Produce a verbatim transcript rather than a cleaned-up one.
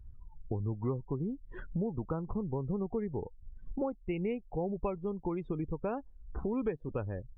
অনুগ্ৰহ কৰি মোৰ দোকানখন বন্ধ নকৰিব। মই তেনেই কম উপাৰ্জন কৰি চলি থকা ফুল বেচোঁতাহে।